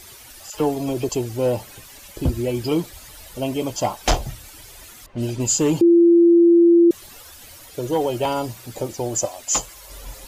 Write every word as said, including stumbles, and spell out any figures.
Fill them with a bit of uh, P V A glue and then give them a tap. And you can see it goes all the way down and coats all the sides.